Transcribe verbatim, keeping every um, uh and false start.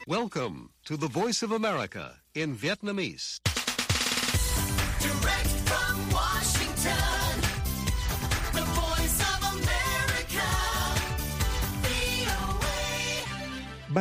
Welcome to the Voice of America in Vietnamese. Direct from Washington, the Voice of America, V O A.